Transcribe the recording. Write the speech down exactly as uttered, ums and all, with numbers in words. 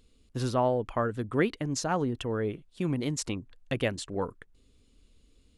This is all a part of the great and salutary human instinct against work.